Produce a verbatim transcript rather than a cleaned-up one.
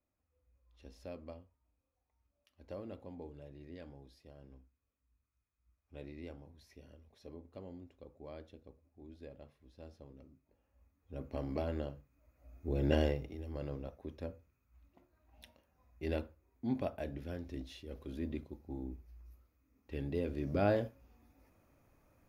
Cha saba, ataona kwamba unalilia mahusiano. Unalilia mahusiano kwa sababu kama mtu kakuacha, kakupuuza, alafu sasa una unapambana uwe naye, ina maana unakuta inampa advantage ya kuzidi kukutendea vibaya